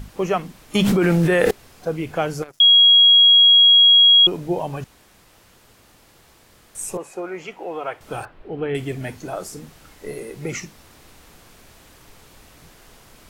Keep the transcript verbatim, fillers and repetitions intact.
Hocam ilk bölümde tabii Karzai bu amacı sosyolojik olarak da olaya girmek lazım. E, beş